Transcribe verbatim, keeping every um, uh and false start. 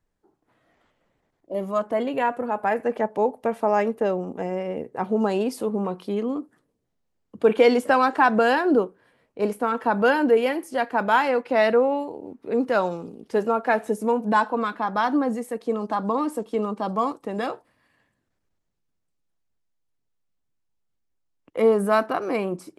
Eu vou até ligar pro rapaz daqui a pouco para falar, então, é, arruma isso, arruma aquilo, porque eles estão acabando, eles estão acabando, e antes de acabar, eu quero. Então, vocês não, aca- vocês vão dar como acabado, mas isso aqui não tá bom, isso aqui não tá bom, entendeu? Exatamente.